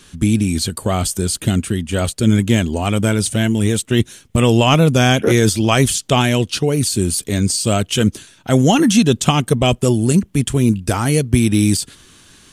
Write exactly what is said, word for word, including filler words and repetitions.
Beatties across this country, Justin. And again, a lot of that is family history, but a lot of that sure. is lifestyle choices and such. And I wanted you to talk about the link between diabetes